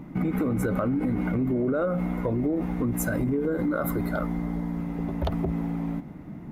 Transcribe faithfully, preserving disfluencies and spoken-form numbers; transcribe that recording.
Gebiete und Savannen in Angola, Kongo und Zaire in Afrika.